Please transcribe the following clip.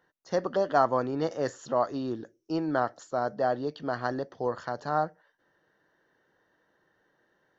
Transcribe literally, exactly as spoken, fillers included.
طبق قوانین اسرائیل این مقصد در یک محل پرخطر